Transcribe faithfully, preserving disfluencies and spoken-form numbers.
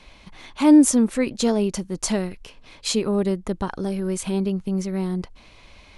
"Hand some fruit jelly to the Turk," she ordered the butler who was handing things around.